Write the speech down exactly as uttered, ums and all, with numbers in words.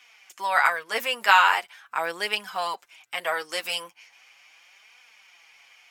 explore our living God, our living hope, and our living